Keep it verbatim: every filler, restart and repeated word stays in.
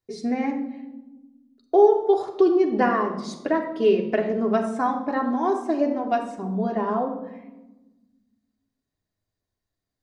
né, oportunidades para quê? Para renovação, para nossa renovação moral